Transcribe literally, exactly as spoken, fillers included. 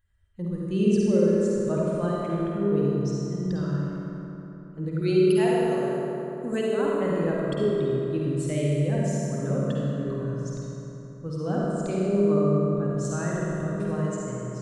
And with these words the butterfly drooped her wings and died. And the green caterpillar, who had not had the opportunity of even saying yes or no to her request, was left standing alone by the side of the butterfly's eggs.